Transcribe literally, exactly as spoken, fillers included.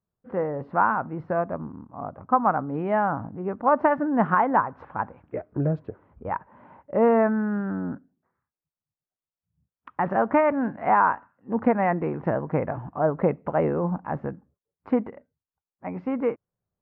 øh, svarer vi så, der, og der kommer der mere. Vi kan prøve at tage sådan en highlights fra det. Ja, lad os det. Ja. Øhm, altså advokaten er, nu kender jeg en del til advokater og advokatbreve, altså tit, man kan sige det,